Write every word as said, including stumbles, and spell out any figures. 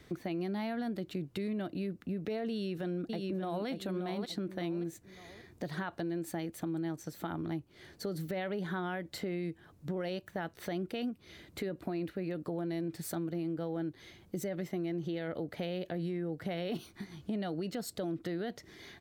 thing in Ireland that you do not, you, you barely even, even acknowledge, acknowledge or mention things that happen inside someone else's family. So it's very hard to break that thinking to a point where you're going into somebody and going, is everything in here okay? Are you okay? You know, we just don't do it.